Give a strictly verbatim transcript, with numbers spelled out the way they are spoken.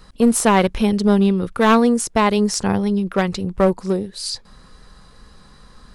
Inside, a pandemonium of growling, spatting, snarling, and grunting broke loose.